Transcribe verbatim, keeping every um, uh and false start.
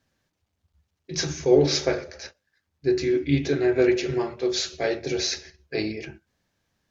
It's a false fact that you eat an average amount of spider's pear.